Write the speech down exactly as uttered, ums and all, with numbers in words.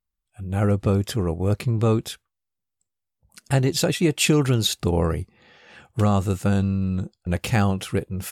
a narrowboat or a working boat. And it's actually a children's story rather than an account written